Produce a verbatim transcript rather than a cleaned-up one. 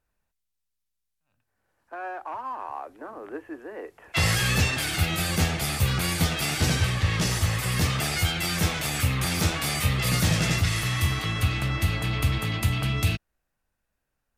Uh, ah, no, this is it.